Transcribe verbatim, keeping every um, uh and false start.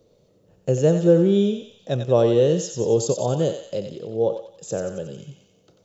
Exemplary employers were also honoured at the award ceremony